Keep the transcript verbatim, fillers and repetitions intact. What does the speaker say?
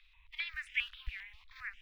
The name was Lady Muriel Orme.